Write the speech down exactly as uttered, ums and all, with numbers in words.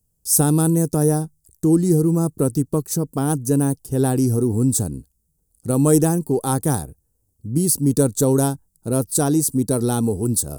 सामान्यतया टोलीहरूमा प्रतिपक्ष पाँचजना खेलाडीहरू हुन्छन् र मैदानको आकार बिस मिटर चौडा र चालिस मिटर लामो हुन्छ।